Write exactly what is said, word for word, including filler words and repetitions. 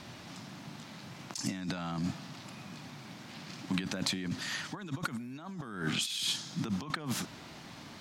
And um, we'll get that to you. We're in the book of Numbers, the book of